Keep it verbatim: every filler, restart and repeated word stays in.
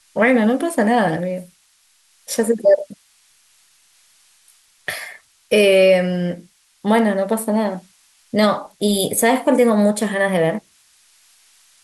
Bueno, no pasa nada, amigo. Ya se te... Em, bueno, no pasa nada. No, y ¿sabes cuál tengo muchas ganas de ver?